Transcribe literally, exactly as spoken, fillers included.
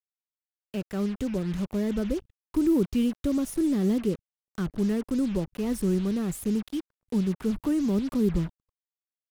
একাউণ্টটো বন্ধ কৰাৰ বাবে কোনো অতিৰিক্ত মাচুল নালাগে। আপোনাৰ কোনো বকেয়া জৰিমনা আছে নেকি? অনুগ্ৰহ কৰি মন কৰিব।